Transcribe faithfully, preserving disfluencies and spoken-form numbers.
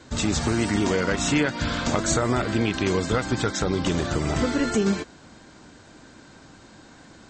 «Справедливая Россия» Оксана Дмитриева. Здравствуйте, Оксана Генриховна. Добрый день.